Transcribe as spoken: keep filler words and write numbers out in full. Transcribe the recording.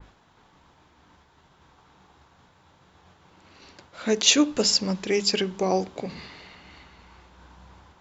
хочу посмотреть рыбалку